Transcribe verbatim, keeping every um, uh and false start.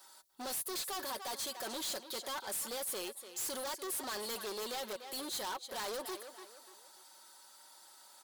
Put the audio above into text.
मस्तिष्काघाताची कमी शक्यता असल्याचे सुरुवातीस मानले गेलेल्या व्यक्तींच्या प्रायोगिक